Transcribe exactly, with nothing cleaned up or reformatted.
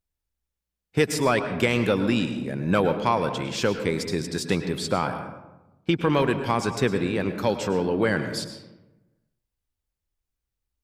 Hits like Ganga Lee and No Apology showcased his distinctive style. He promoted positivity and cultural awareness.